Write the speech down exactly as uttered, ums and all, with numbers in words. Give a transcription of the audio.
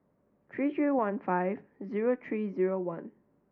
three three one five zero three zero one